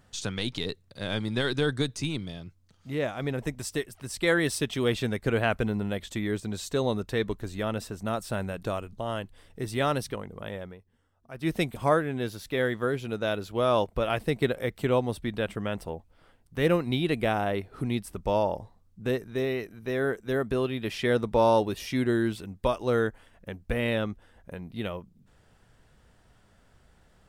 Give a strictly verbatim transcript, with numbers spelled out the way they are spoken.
just to make it. I mean, they're they're a good team, man. Yeah, I mean, I think the st- the scariest situation that could have happened in the next two years and is still on the table because Giannis has not signed that dotted line is Giannis going to Miami. I do think Harden is a scary version of that as well, but I think it it could almost be detrimental. They don't need a guy who needs the ball. They they their their ability to share the ball with shooters and Butler and Bam and you know